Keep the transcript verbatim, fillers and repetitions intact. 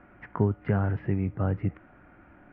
इसको चार से विभाजित